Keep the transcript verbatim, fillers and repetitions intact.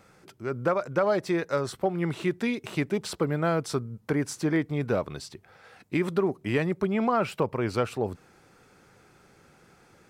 Давайте вспомним хиты. Хиты вспоминаются тридцатилетней давности. И вдруг, я не понимаю, что произошло.